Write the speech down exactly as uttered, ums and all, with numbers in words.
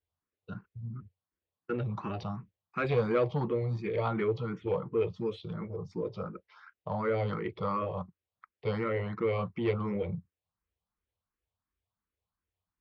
嗯，真的很夸张。而且要做东西，要按流程做，或者做实验，或者做这的，然后要有一个，对，要有一个毕业论文。